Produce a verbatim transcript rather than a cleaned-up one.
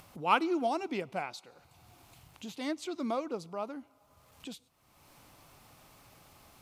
Why do you want to be a pastor? Just answer the motives, brother. Just